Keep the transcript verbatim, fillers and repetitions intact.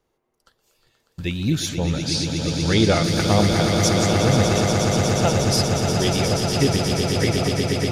The usefulness of radon compounds is limited to radioactivity.